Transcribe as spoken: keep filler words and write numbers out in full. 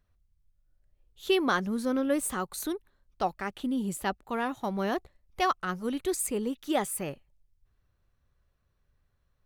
সেই মানুহজনলৈ চাওকচোন। টকাখিনি হিচাপ কৰাৰ সময়ত তেওঁ আঙুলিটো চেলেকি আছে।